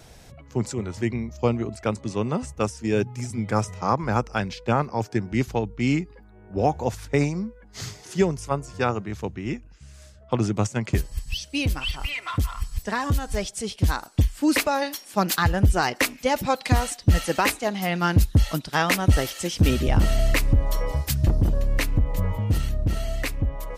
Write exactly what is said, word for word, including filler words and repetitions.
Funktion. Deswegen freuen wir uns ganz besonders, dass wir diesen Gast haben. Er hat einen Stern auf dem B V B Walk of Fame. vierundzwanzig Jahre B V B. Hallo Sebastian Kehl. Spielmacher. Spielmacher. dreihundertsechzig Grad. Fußball von allen Seiten. Der Podcast mit Sebastian Hellmann und dreihundertsechzig Media.